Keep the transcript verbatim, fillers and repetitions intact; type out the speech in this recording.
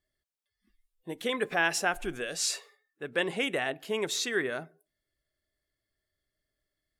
And it came to pass after this, that Ben-Hadad, king of Syria,